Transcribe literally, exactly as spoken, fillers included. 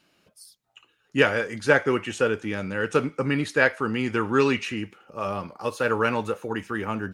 Yeah, exactly what you said at the end there. It's a, a mini stack for me. They're really cheap. Um, outside of Reynolds at forty-three hundred,